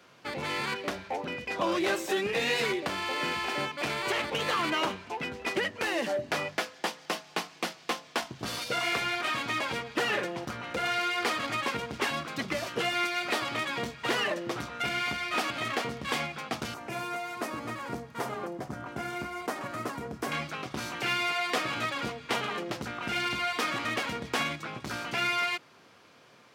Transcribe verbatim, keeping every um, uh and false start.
Oh, yes, indeed. Take me down now. Hit me. Hit it. Get together. Hit it.